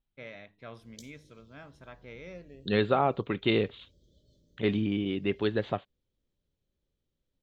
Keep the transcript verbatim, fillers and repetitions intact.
É, que é os ministros, né? Será que é ele? Exato, porque ele, depois dessa